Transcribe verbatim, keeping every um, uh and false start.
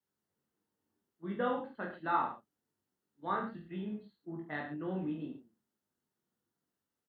Without such love, one's dreams would have no meaning.